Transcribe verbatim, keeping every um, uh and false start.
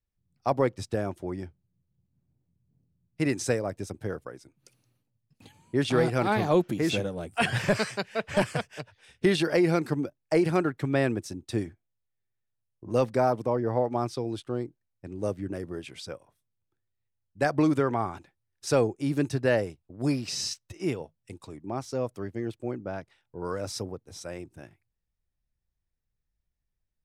I'll break this down for you. He didn't say it like this. I'm paraphrasing. Here's your eight hundred. I, I hope he Here's said your, it like that. Here's your eight hundred, eight hundred commandments in two. Love God with all your heart, mind, soul, and strength, and love your neighbor as yourself. That blew their mind. So even today, we still, include myself, three fingers pointing back, wrestle with the same thing.